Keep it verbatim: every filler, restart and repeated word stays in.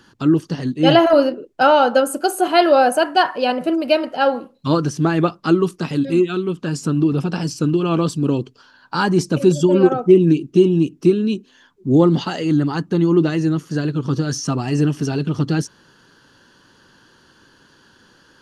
قال له افتح يا الايه. لهوي، اه ده بس قصة حلوة صدق، يعني فيلم جامد قوي. اه ده اسمعي بقى، قال له افتح مم. الايه، قال له افتح الصندوق ده، فتح الصندوق لقى راس مراته. قعد ايه يستفزه ده يقول له يا رب؟ اقتلني اقتلني اقتلني. وهو المحقق اللي معاه التاني يقول له ده عايز ينفذ عليك الخطيئه السبعه، عايز ينفذ عليك الخطيئه